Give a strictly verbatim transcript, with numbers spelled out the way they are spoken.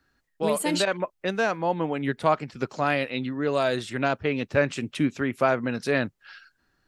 Well, I mean, in that in that moment when you're talking to the client and you realize you're not paying attention two, three, five minutes in,